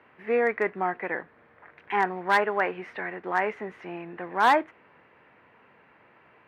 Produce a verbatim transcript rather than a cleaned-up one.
very good marketer. And right away he started licensing the rights.